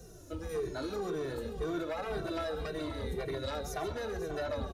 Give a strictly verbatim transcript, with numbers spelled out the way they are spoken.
வந்து நல்ல ஒரு ஒரு வாரம் இதெல்லாம் இது மாதிரி கிடைக்கிறதுலாம் செம்மையாக இருக்குது இந்த இடம்.